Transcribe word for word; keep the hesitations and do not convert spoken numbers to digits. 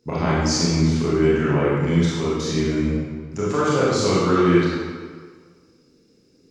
behind the scenes footage or like news clips even. The first episode really is